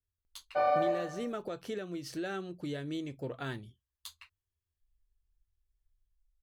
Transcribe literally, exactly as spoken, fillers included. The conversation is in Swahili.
Ni lazima kwa kila Muislamu kuiamini Qur'ani.